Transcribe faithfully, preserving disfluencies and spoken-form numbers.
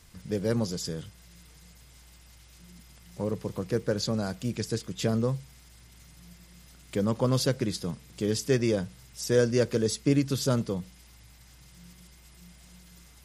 debemos de ser. Oro por cualquier persona aquí que esté escuchando, que no conoce a Cristo, que este día sea el día que el Espíritu Santo